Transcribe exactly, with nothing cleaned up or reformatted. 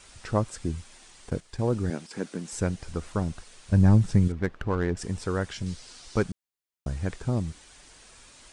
Trotsky that telegrams had been sent to the front announcing the victorious insurrection, but no reply had come.